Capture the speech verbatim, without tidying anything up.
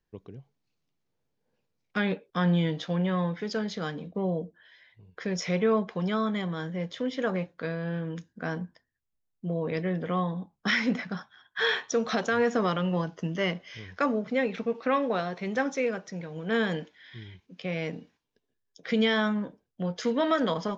그렇군요. 아니, 아니, 전혀 퓨전식 아니고, 음, 그 재료 본연의 맛에 충실하게끔, 그러니까, 뭐, 예를 들어, 아니, 내가 좀 음, 과장해서 말한 것 같은데, 음, 그러니까 뭐, 그냥 이런- 그런 거야. 된장찌개 같은 경우는, 음, 이렇게, 그냥, 뭐, 두부만 넣어서